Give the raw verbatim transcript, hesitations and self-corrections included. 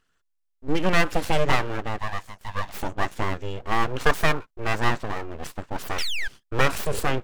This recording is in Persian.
میدونم که خیلی در مورد عدالت انتقالی صحبت کردی. میخواستم نظرتو در موردش بپرسم، مخصوصا